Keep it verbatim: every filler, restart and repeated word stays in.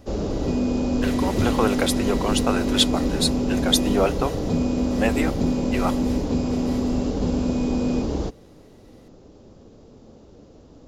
El complejo del castillo consta de tres partes: el castillo alto, medio y bajo.